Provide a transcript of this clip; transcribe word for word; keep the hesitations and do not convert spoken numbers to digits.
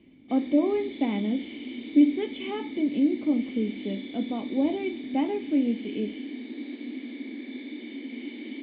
Although in fairness, research has been inconclusive about whether it's better for you to eat